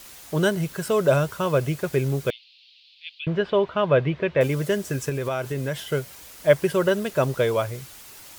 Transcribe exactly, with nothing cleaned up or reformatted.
उन्हनि हिक सौ ॾह खां वधीक फ़िल्मूं कयूं, पंज सौ खां वधीक टेलीविज़न सिलसिलेवार जे नश्र एपिसोडनि में कमु कयो आहे।